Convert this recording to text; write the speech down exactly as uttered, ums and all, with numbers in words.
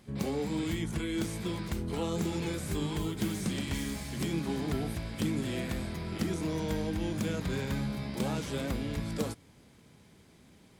Богу і Христу хвалу несуть усі. Він був, Він є і знову гляде, блажен, хто